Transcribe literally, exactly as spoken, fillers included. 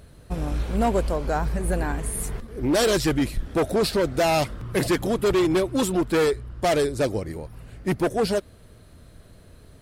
Mnogo toga za nas. Najrađe bih pokušao da egzekutori ne uzmu te pare za gorivo i pokušao